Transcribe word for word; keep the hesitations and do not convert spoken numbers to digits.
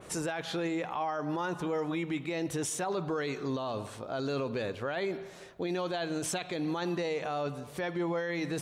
This is actually our month where we begin to celebrate love a little bit, right? We know that in the second Monday of February, this